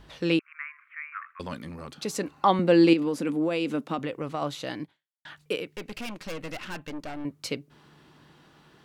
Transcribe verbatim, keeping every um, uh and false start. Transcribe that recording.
completely mainstream. Lightning rod. Just an unbelievable sort of wave of public revulsion. It, it became clear that it had been done to